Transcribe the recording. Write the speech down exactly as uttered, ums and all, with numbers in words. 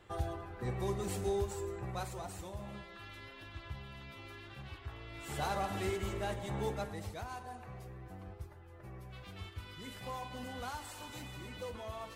Depois do esforço, passo a som. Saro a ferida de boca fechada. E foco no laço de vida ou morte.